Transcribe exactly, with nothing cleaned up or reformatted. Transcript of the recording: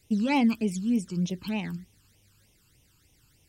Yen is used in Japan.